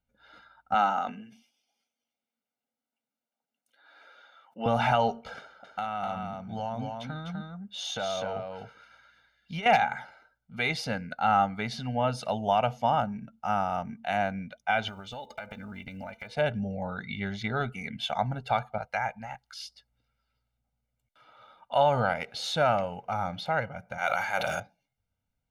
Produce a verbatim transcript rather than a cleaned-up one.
um, will help um, long term. So, so, yeah, Vaesen. Um, Vaesen was a lot of fun. Um, and as a result, I've been reading, like I said, more Year Zero games. So I'm going to talk about that next. All right. So, um, sorry about that. I had a